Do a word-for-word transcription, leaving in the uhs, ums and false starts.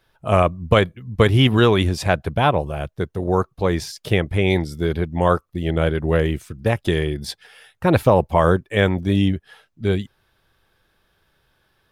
Uh, but but he really has had to battle that, that the workplace campaigns that had marked the United Way for decades kind of fell apart. And the the